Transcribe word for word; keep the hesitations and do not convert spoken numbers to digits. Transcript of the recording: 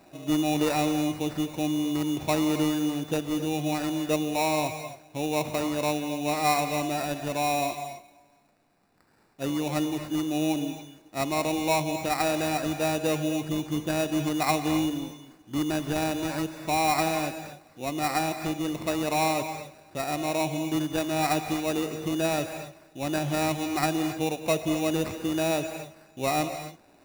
قدموا لأنفسكم من خير تجدوه عند الله هو خيرا وأعظم أجرا. أيها المسلمون، أمر الله تعالى عباده في كتابه العظيم بمجامع الطاعات ومعاقد الخيرات، فأمرهم بالجماعة والائتلاف ونهاهم عن الفرقة والاختلاف،